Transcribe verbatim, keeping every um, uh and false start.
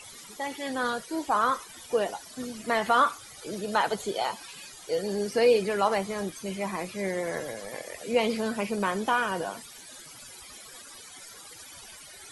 但是呢，租房贵了，买房你买不起，嗯，所以就老百姓其实还是怨声还是蛮大的。